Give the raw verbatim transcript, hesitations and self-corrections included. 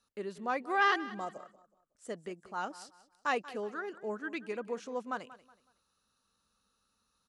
"It is my grandmother," said Big Klaus. "I killed her in order to get a bushel of money."